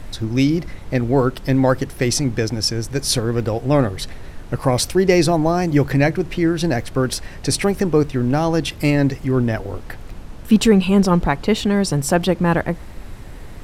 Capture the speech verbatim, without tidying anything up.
to lead and work in market-facing businesses that serve adult learners. Across three days online, you'll connect with peers and experts to strengthen both your knowledge and your network. Featuring hands-on practitioners and subject matter experts,